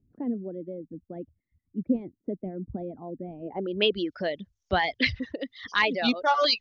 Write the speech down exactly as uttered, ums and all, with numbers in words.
kind of what it is. It's like you can't sit there and play it all day. I mean, maybe you could, but I don't. You probably